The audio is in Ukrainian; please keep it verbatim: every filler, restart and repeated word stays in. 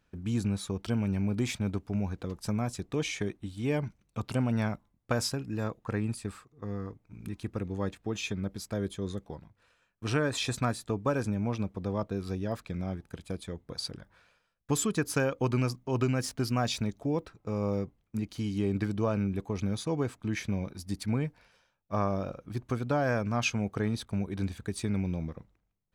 бізнесу, отримання медичної допомоги та вакцинації тощо є отримання песель для українців, які перебувають в Польщі на підставі цього закону. Вже з шістнадцятого березня можна подавати заявки на відкриття цього песеля. По суті, це одинадцятизначний код, який є індивідуальним для кожної особи, включно з дітьми, відповідає нашому українському ідентифікаційному номеру.